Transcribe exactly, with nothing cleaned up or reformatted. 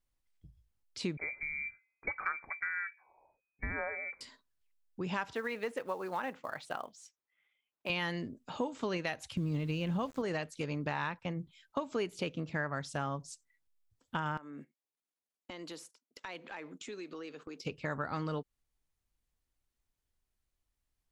to we have to revisit what we wanted for ourselves. And hopefully that's community, and hopefully that's giving back, and hopefully it's taking care of ourselves. Um, and just, I, I truly believe if we take care of our own little